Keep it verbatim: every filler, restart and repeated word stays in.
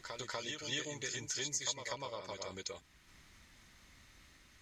zur Kalibrierung der intrinsischen Kameraparameter.